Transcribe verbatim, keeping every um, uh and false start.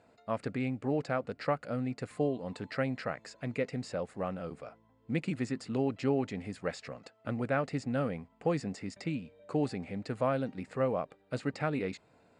after being brought out the truck only to fall onto train tracks and get himself run over. Mickey visits Lord George in his restaurant, and without his knowing, poisons his tea, causing him to violently throw up, as retaliation.